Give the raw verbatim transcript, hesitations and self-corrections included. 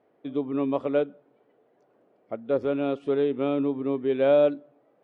بن مخلد حدثنا سليمان بن بلال